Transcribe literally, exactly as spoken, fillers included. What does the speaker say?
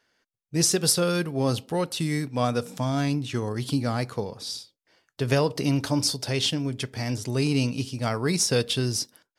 This episode was brought to you by the Find Your Ikigai course. Developed in consultation with Japan's leading Ikigai researchers,